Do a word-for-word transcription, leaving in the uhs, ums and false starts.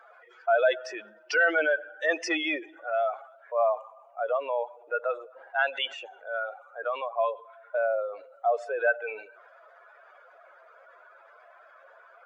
I like to germinate into you. Uh, well, I don't know. That doesn't. And each. Uh, I don't know how. Uh, I'll say that in.